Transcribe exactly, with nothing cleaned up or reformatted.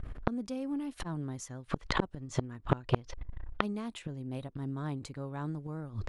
On the day when I found myself with tuppence in my pocket, I naturally made up my mind to go round the world.